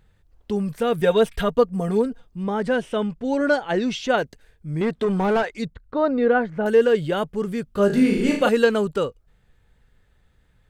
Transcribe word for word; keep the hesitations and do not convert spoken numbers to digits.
तुमचा व्यवस्थापक म्हणून माझ्या संपूर्ण आयुष्यात मी तुम्हाला इतकं निराश झालेलं यापूर्वी कधीही पाहिलं नव्हतं.